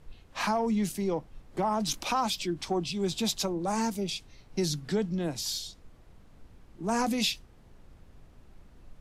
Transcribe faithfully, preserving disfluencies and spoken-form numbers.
how you feel. God's posture towards you is just to lavish his goodness. Lavish